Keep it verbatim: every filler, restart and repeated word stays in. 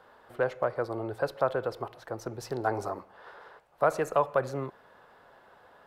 Flashspeicher, sondern eine Festplatte. Das macht das Ganze ein bisschen langsam. Was jetzt auch bei diesem